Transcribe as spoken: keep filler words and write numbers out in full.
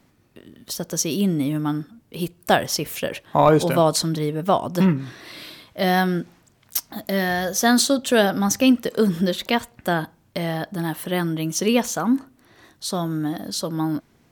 sätta sig in i hur man hittar siffror. Ja, och vad som driver vad. Mm. Um, uh, sen så tror jag man ska inte underskatta uh, den här förändringsresan som, som man